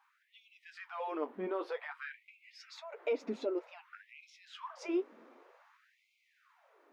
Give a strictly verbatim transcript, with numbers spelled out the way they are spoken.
Yo necesito uno y no sé qué hacer. Sensor es tu solución. ¿Sensor? Sí.